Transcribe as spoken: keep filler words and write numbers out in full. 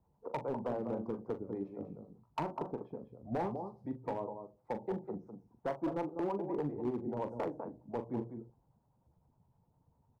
of environmental preservation and protection must be taught from infancy. That will not only be engraved in our society, but will